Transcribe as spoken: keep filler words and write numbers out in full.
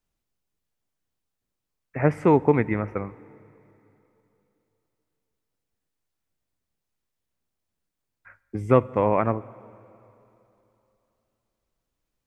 تحسه كوميدي مثلا. بالظبط اه انا